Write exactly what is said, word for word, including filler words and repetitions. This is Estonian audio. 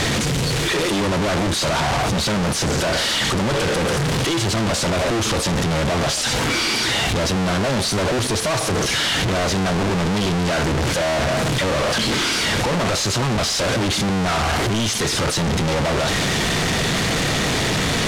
ei ole praegu üldse raha, no selles mõttes, et kui te mõtlete, et teise sambasse läheb kuus protsenti meie palgast ja sinna on läinud seda kuusteist aastat ja sinna on kogunud neli miljardit eurot. Kolmandasse sambasse võiks minna viisteist protsenti meie palgast.